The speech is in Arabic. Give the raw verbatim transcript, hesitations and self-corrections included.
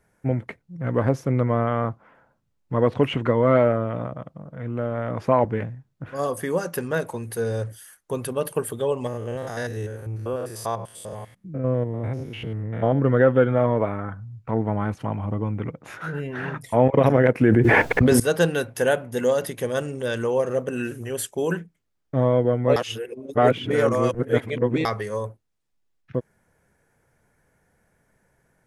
ممكن يعني بحس ان ما ما بدخلش في جواها الا صعب يعني. اه، في وقت ما كنت كنت بدخل في جو المهرجانات عادي، دلوقتي صعب بصراحة. اه ما بحسش إن- عمري ما جاب بالي ان انا اقعد طالبه معايا اسمع مهرجان دلوقتي. مم. عمرها ما جات لي دي. بالذات ان التراب دلوقتي كمان، اللي هو الراب النيو سكول، اه بقى ما مبقاش جه ينفعش كبير، اه زي بقى جه أفرو بيت. كبير شعبي، اه.